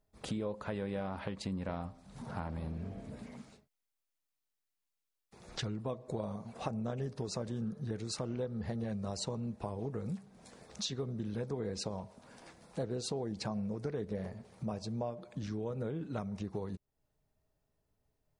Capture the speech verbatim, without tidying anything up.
기억하여야 할지니라. 아멘. 결박과 환난이 도사린 예루살렘 행에 나선 바울은 지금 밀레도에서 에베소의 장로들에게 마지막 유언을 남기고 있습니다.